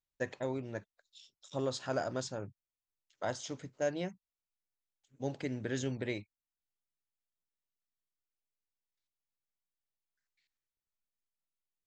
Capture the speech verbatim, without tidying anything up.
محتاج قوي انك تخلص حلقة مثلا عايز تشوف التانية، ممكن بريزون بريك.